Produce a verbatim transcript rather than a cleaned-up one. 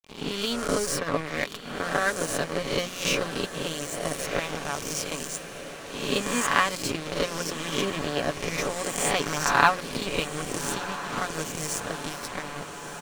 Eileen Osborne, regardless of the visually haze that sprang about his face. In his attitude there was a rigidity of controlled excitement out of keeping with the seeming heartlessness of the experiment.